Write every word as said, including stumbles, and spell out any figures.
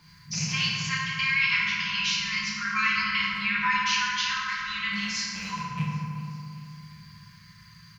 State secondary education is provided at nearby Churchill Community School.